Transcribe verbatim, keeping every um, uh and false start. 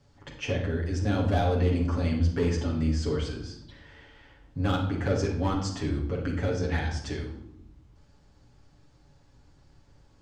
checker is now validating claims based on these sources, not because it wants to, but because it has to.